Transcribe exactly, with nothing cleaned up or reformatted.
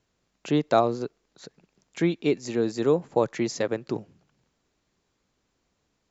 three thousand three eight zero zero four three seven two